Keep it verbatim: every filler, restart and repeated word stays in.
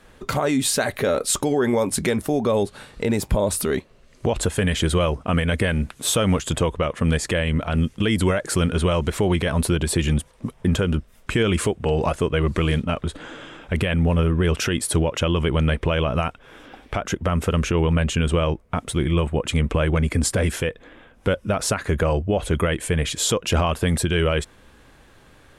Bukayo Saka scoring once again, four goals in his past three. What a finish as well. I mean, again, so much to talk about from this game, and Leeds were excellent as well. Before we get onto the decisions, in terms of purely football, I thought they were brilliant. That was, again, one of the real treats to watch. I love it when they play like that. Patrick Bamford, I'm sure we'll mention as well. Absolutely love watching him play when he can stay fit. But that Saka goal, what a great finish. It's such a hard thing to do. I